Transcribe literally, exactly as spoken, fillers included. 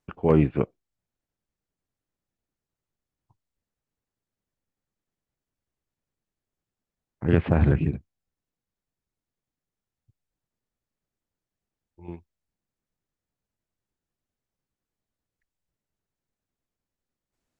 كويس بقى. حاجة سهلة كده. مم.